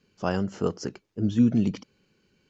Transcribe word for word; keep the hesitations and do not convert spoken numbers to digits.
zweiundvierzig. Im Süden liegt